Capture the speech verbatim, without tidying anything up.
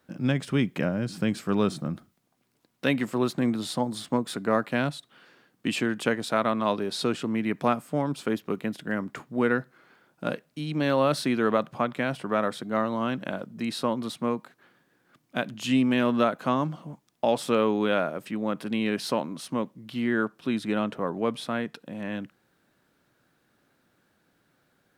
next week, guys. Thanks for listening. Thank you for listening to the Salt and Smoke Cigar Cast. Be sure to check us out on all the social media platforms, Facebook, Instagram, Twitter. Uh, email us either about the podcast or about our cigar line at the salt and smoke at gmail dot com. Also, uh, if you want any Salt and Smoke gear, please get onto our website and